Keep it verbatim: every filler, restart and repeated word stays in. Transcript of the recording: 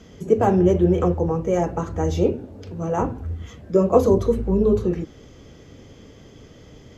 N'hésitez pas à me les donner en commentaire, à partager. Voilà. Donc, on se retrouve pour une autre vidéo.